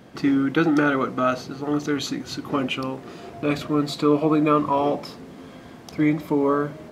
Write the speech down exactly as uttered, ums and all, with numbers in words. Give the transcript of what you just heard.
to, doesn't matter what bus, as long as they're sequential. Next one, still holding down Alt, three and four.